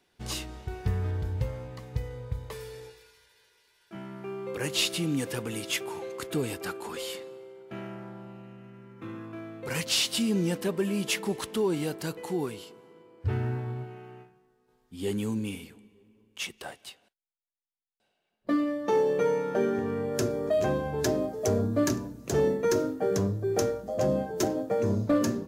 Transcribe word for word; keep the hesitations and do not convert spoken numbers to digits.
Прочти мне табличку, кто я такой. Прочти мне табличку, кто я такой. Я не умею читать.